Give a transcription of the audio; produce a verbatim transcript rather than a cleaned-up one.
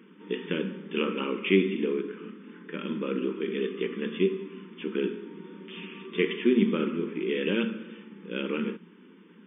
ئێستا دڵناوچەیەکی لەوەی کە ئەم بارودۆخی ئێرە تێک نەچێت چونکە تێکچوونی بارودۆخی ئێرە ڕەنگە